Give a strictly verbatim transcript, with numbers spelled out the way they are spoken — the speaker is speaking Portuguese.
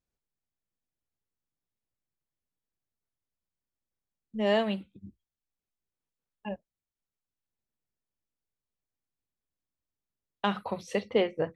Não, e- ah, com certeza.